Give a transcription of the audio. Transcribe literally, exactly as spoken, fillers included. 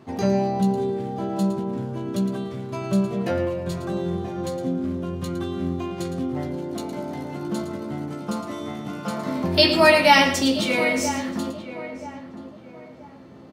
Hey Porter Guide teachers.